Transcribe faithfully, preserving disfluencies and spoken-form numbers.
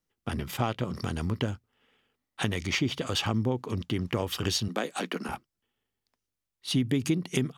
meinem Vater und meiner Mutter, einer Geschichte aus Hamburg und dem Dorf Rissen bei Altona. Sie beginnt im